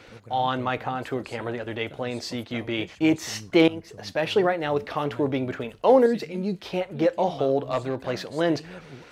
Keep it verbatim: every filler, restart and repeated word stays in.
on my Contour camera the other day playing C Q B. It stinks, especially right now with Contour being between owners and you can't get a hold of the replacement lens.